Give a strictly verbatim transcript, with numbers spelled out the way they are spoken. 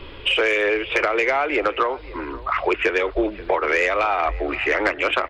se, será legal y en otros, a juicio de Ocu, bordea la publicidad engañosa.